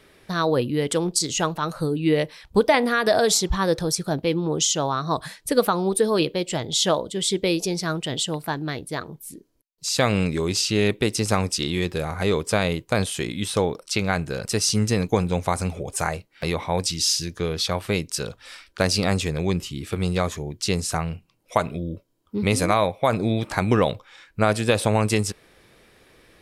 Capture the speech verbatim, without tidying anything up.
他违约终止双方合约，不但他的 百分之二十 的头期款被没收啊，这个房屋最后也被转售，就是被建商转售贩卖这样子。像有一些被建商解约的啊，还有在淡水预售建案的在新建的过程中发生火灾，还有好几十个消费者担心安全的问题，分别要求建商换屋，没想到换屋谈不拢，那就在双方坚持